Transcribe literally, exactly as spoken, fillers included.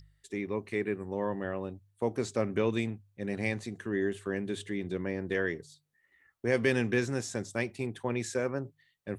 University located in Laurel, Maryland, focused on building and enhancing careers for industry in demand areas. We have been in business since nineteen twenty-seven